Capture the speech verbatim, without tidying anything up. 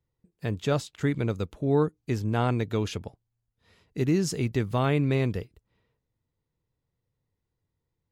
and just treatment of the poor is non-negotiable. It is a divine mandate.